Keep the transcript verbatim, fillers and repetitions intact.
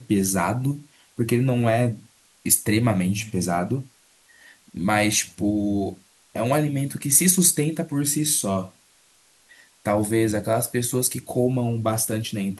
pesado, porque ele não é extremamente pesado, mas, tipo, é um alimento que se sustenta por si só. Talvez aquelas pessoas que comam bastante na